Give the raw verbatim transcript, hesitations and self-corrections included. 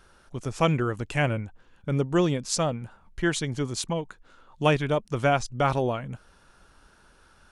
with the thunder of the cannon, and the brilliant sun, piercing through the smoke, lighted up the vast battle line.